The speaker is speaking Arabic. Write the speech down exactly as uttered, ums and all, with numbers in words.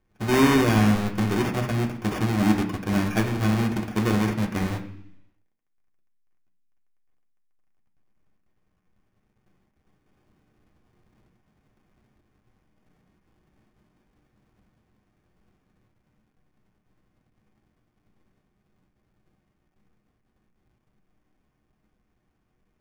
ليه يعني ما تبدأيش مثلا إن انت ترسمي بإيدك وكده؟ أنا حاسس إن انت بتحبي الرسم كده.